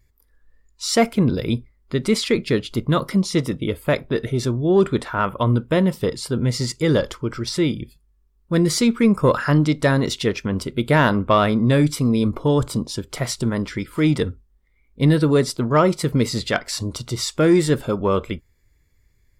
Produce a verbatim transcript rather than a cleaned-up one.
Secondly, the district judge did not consider the effect that his award would have on the benefits that Missus Illett would receive. When the Supreme Court handed down its judgment, it began by noting the importance of testamentary freedom. In other words, the right of Missus Jackson to dispose of her worldly